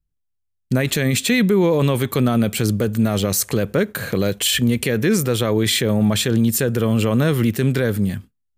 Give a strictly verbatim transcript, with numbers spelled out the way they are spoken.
Najczęściej było ono wykonane przez bednarza sklepek, lecz niekiedy zdarzały się masielnice drążone w litym drewnie.